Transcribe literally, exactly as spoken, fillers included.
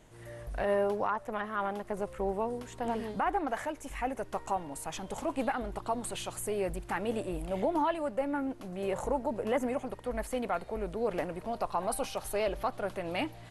وقعدت معاها عملنا كذا بروفا واشتغلنا. بعد ما دخلتي في حاله التقمص، عشان تخرجي بقى من تقمص الشخصيه دي بتعملي ايه؟ نجوم هوليوود دايما بيخرجوا ب... لازم يروحوا لدكتور نفساني بعد كل دور، لانه بيكونوا تقمصوا الشخصيه لفتره ما